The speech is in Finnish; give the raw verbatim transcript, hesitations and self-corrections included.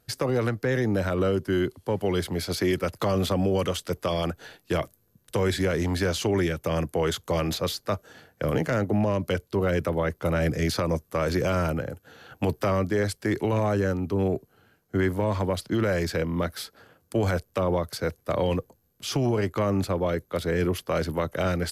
Historiallinen perinnehän löytyy populismissa siitä, että kansa muodostetaan ja toisia ihmisiä suljetaan pois kansasta. Ja on ikään kuin maanpettureita, vaikka näin ei sanottaisi ääneen. Mutta tämä on tietysti laajentunut hyvin vahvasti yleisemmäksi puhetavaksi, että on suuri kansa, vaikka se edustaisi vaikka äänestä